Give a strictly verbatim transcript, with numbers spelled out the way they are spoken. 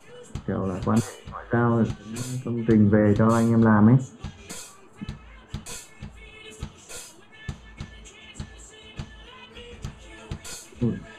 kiểu là quan hệ ngoại giao, công trình về cho anh em làm ấy. Ui.